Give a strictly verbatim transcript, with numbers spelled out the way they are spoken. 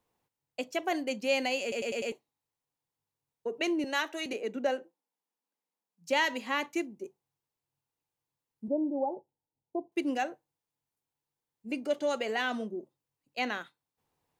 e capanɗe jeenayi e o ɓenni naatoyde e dudal jaaɓi haa tirde ngondiwal toppitngal liggotooɓe laamu ngu ena